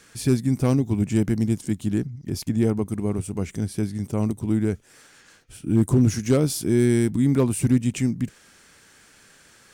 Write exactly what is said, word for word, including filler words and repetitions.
Sezgin Tanrıkulu, C H P milletvekili, eski Diyarbakır Barosu Başkanı Sezgin Tanrıkulu ile konuşacağız. Bu İmralı süreci için bir